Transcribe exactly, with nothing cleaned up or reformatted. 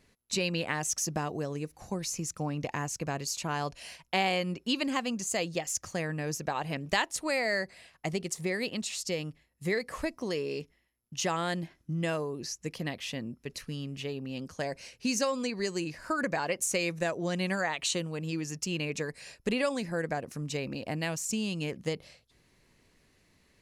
Jamie asks about Willie. Of course he's going to ask about his child. And even having to say, yes, Claire knows about him. That's where I think it's very interesting. Very quickly, John knows the connection between Jamie and Claire. He's only really heard about it, save that one interaction when he was a teenager. But he'd only heard about it from Jamie. And now seeing it that